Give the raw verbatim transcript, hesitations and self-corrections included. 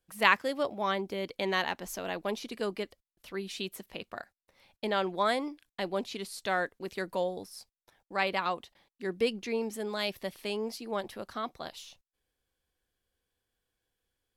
exactly what Juan did in that episode. I want you to go get three sheets of paper. And on one, I want you to start with your goals. Write out your big dreams in life, the things you want to accomplish.